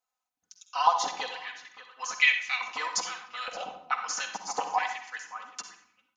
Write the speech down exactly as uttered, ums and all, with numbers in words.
Archer Gilligan was again found guilty of murder and was sentenced to life imprisonment.